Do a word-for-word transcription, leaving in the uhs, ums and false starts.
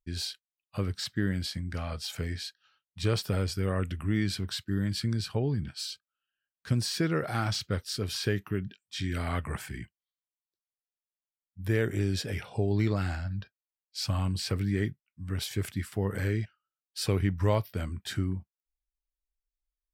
of experiencing God's face, just as there are degrees of experiencing His holiness. Consider aspects of sacred geography. There is a holy land, Psalm seventy-eight, verse fifty-four a, so He brought them to